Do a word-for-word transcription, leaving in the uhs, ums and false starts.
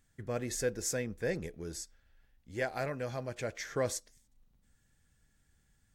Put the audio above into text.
everybody said the same thing. It was, yeah, I don't know how much I trust